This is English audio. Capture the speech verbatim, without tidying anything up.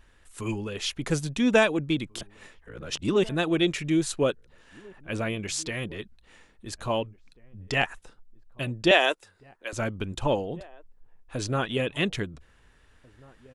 foolish, because to do that would be to kill, and that would introduce what, as I understand it, is called death. And death, as I've been told, has not yet entered.